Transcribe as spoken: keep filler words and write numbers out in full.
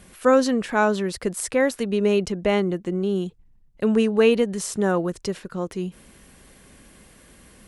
Frozen trousers could scarcely be made to bend at the knee, and we waded the snow with difficulty.